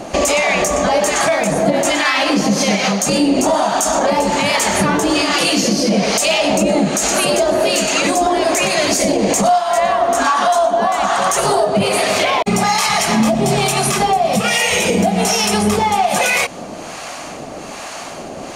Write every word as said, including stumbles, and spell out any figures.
Aries, like the curse, living Aisha shit. Be more, like that, Tommy and Aisha shit. Yeah, you, see your feet, you want to read this shit. Oh, my whole life, to a piece of shit. Let me hear you say, let me hear you say.